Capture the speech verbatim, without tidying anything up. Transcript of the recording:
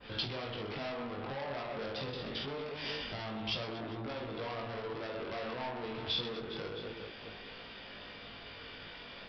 to go into a car and record after our test next week. Um, so we'll go to the dyno and have a look at that a bit later on, where you can see that the